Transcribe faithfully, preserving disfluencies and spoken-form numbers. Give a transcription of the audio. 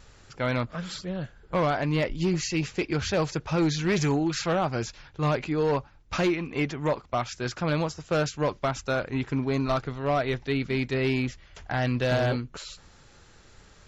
What's going on? I just, yeah. Alright, and yet you see fit yourself to pose riddles for others, like your patented Rockbusters. Come on, what's the first Rockbuster? You can win like a variety of D V Ds and um. Books.